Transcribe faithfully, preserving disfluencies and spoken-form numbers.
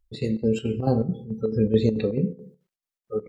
me siento en sus manos, entonces me siento bien. Porque